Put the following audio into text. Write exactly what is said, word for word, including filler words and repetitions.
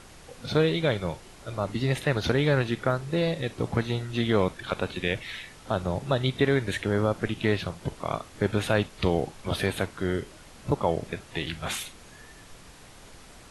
それ以外の、まあビジネスタイムそれ以外の時間で、えっと、個人事業って形で、あの、まあ似てるんですけど、ウェブアプリケーションとか、ウェブサイトの制作とかをやっています。